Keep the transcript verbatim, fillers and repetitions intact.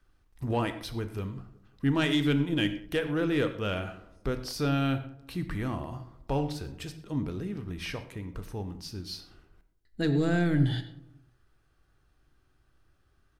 wiped with them. We might even, you know, get really up there. But uh, Q P R, Bolton, just unbelievably shocking performances. They were, and